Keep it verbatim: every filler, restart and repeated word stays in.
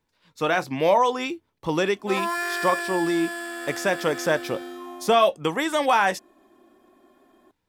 So that's morally, politically, structurally, et cetera, et cetera. So the reason why I